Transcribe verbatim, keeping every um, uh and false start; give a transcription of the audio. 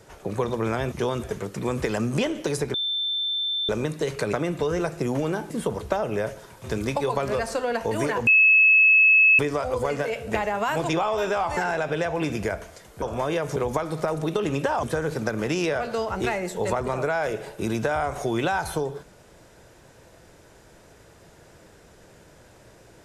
Concuerdo plenamente con prácticamente el ambiente que se creó. El ambiente de escalamiento de las tribunas es insoportable. ¿eh? Entendí que Osvaldo... No era solo de las tribunas. Osvaldo, de, de, motivado desde abajo de la pelea política. Como había, pero Osvaldo estaba un poquito limitado. Muchachos de gendarmería, Osvaldo Andrade, y, Osvaldo Andrade y gritaban jubilazo.